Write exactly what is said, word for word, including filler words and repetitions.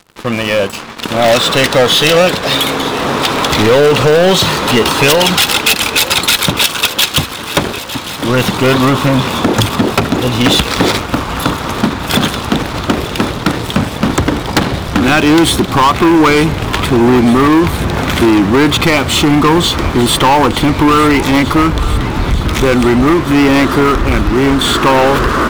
from the edge. Now let's take our sealant. The old holes get filled with good roofing adhesive. That is the proper way to remove the ridge cap shingles, install a temporary anchor, then remove the anchor and reinstall